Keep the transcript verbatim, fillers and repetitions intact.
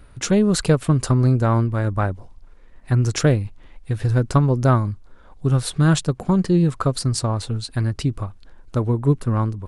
The tray was kept from tumbling down by a Bible, and the tray, if it had tumbled down, would have smashed a quantity of cups and saucers and a teapot that were grouped around the book.